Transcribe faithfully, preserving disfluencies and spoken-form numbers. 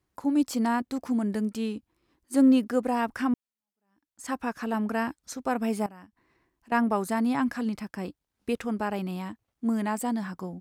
खौ मिथिना दुखु मोनदों दि जोंनि गोब्राब खामानि मावग्रा साफा खालामग्रा सुपारभाइजारआ रांबावजानि आंखालनि थाखाय बेथन बारायनाया मोना जानो हागौ।